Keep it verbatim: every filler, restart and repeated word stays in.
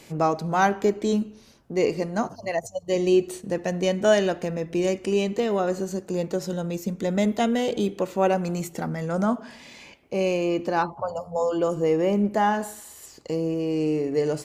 About marketing, de, ¿no? Generación de leads, dependiendo de lo que me pide el cliente, o a veces el cliente solo me dice, implementame y por favor administramelo, ¿no? Eh, trabajo en los módulos de ventas, eh, de los